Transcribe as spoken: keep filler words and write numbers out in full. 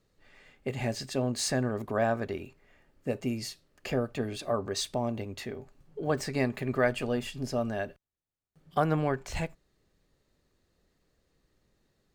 It has its own center of gravity that these characters are responding to. Once again, congratulations on that. On the more tech